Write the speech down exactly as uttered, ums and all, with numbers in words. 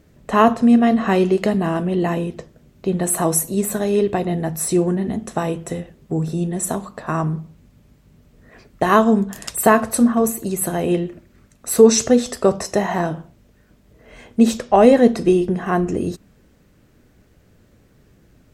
Tat mir mein heiliger Name leid, den das Haus Israel bei den Nationen entweihte, wohin es auch kam. Darum sagt zum Haus Israel, so spricht Gott der Herr, nicht euretwegen handle ich,